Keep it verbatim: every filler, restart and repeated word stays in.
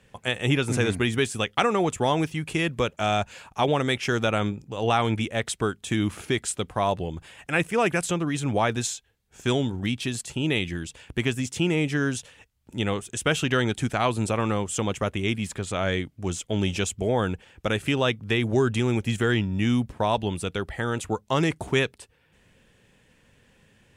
and he doesn't say mm-hmm. this, but he's basically like, I don't know what's wrong with you, kid, but uh, I want to make sure that I'm allowing the expert to fix the problem. And I feel like that's another reason why this film reaches teenagers, because these teenagers, you know, especially during the two thousands, I don't know so much about the eighties because I was only just born, but I feel like they were dealing with these very new problems that their parents were unequipped